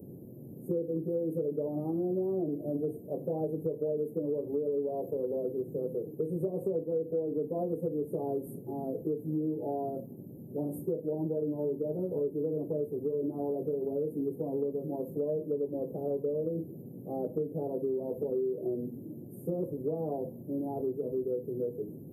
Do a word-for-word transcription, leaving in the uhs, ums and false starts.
shaping theories that are going on right now, and, and just applies it to a board that's going to work really well for a larger surface. This is also a great board, regardless of your size, uh, if you are want to skip longboarding altogether, or if you live in a place with really narrow regular waves and you just want a little bit more float, a little bit more paddleability, uh, Big Cat will do well for you and surf well in average everyday conditions.